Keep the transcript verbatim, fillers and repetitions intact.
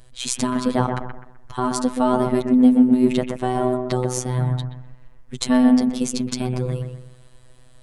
She started up, past her father who had never moved at the veiled, dull sound, returned and kissed him tenderly.